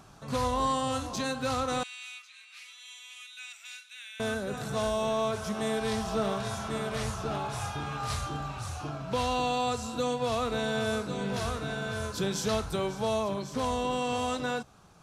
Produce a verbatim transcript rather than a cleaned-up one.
کن که دارم خاک میریزم میریزم باز دوباره چشاتو وا کن.